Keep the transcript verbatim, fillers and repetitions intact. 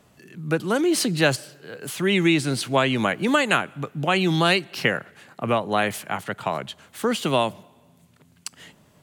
But let me suggest three reasons why you might. You might not, but why you might care about life after college. First of all,